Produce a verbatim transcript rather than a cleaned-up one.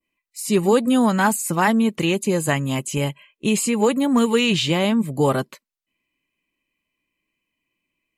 Сегодня у нас с вами третье занятие, и сегодня мы выезжаем в город.